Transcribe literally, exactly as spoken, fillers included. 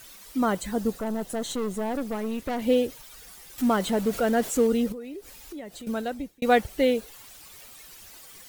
माझ्या दुकानाचा शेजार वाईट आहे. माझ्या दुकानात चोरी होईल याची मला भीती वाटते.